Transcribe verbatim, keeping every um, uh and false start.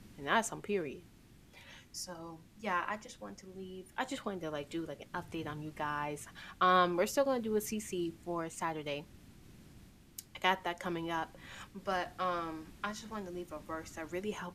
And that's on period. So yeah, I just wanted to leave. I just wanted to like do like an update on you guys. Um, we're still gonna do a C C for Saturday. I got that coming up, but um, I just wanted to leave a verse that really helped